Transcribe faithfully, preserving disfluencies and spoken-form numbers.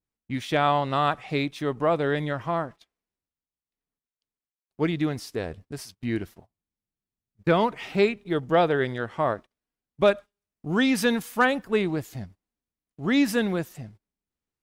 You shall not hate your brother in your heart. What do you do instead? This is beautiful. Don't hate your brother in your heart, but reason frankly with him. Reason with him.